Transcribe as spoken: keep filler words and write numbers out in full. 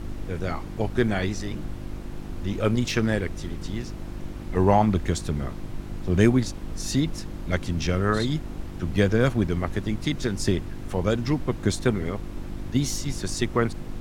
that are organizing the omnichannel activities around the customer. So they will sit, like in January, together with the marketing teams and say, for that group of customers, this is a sequence